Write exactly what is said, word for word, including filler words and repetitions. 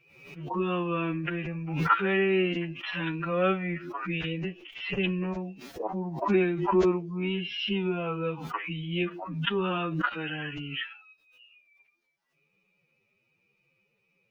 rw'abambere mu karere nsanga babikwiye ndetse no ku rwego rw'isi bagakwiye kuduhagararira.